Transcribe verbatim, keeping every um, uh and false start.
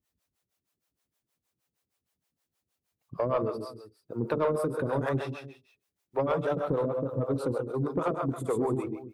خالص. المنتخب اصلا كان وحش، وحش اكثر واكثر، ما بيكسب المنتخب السعودي.